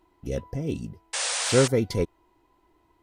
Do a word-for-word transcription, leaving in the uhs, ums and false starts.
Get paid. Survey take